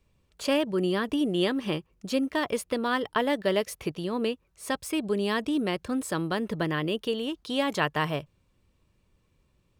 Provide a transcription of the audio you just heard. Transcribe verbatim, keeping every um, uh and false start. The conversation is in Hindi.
छह बुनियादी नियम हैं जिनका इस्तेमाल अलग अलग स्थितियों में सबसे बुनियादी मैथुन संबंध बनाने के लिए किया जाता है।